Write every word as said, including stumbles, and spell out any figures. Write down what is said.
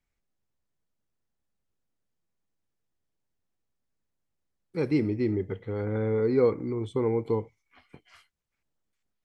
Eh, dimmi, dimmi, perché io non sono molto